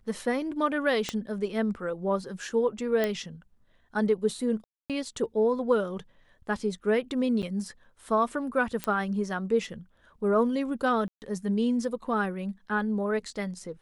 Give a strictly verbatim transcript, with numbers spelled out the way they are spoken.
The feigned moderation of the emperor was of short duration, and it was soon obvious to all the world that his great dominions, far from gratifying his ambition, were only regarded as the means of acquiring and more extensive.